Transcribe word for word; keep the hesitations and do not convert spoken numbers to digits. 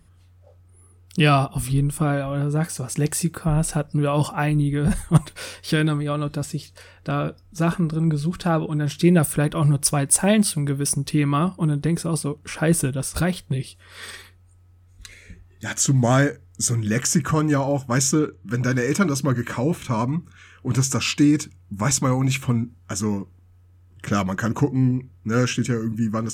Ja, auf jeden Fall. Aber da sagst du was, Lexikas hatten wir auch einige. Und ich erinnere mich auch noch, dass ich da Sachen drin gesucht habe und dann stehen da vielleicht auch nur zwei Zeilen zum gewissen Thema und dann denkst du auch so, scheiße, das reicht nicht. Ja, zumal so ein Lexikon ja auch, weißt du, wenn deine Eltern das mal gekauft haben und das da steht, weiß man ja auch nicht von, also klar, man kann gucken, ne, steht ja irgendwie, wann das